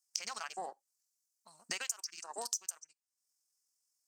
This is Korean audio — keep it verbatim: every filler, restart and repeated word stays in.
개념은 아니고 어, 네 글자로 불리기도 하고 두 글자로 불리기도 하고